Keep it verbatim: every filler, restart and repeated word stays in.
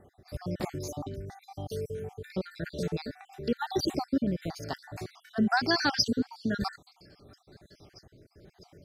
Gimana sih kami menegaskan? Lembaga harus menggunakan